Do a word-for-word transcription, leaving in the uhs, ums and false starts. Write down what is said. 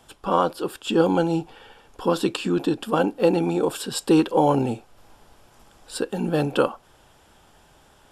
parts of Germany prosecuted one enemy of the state only, the inventor.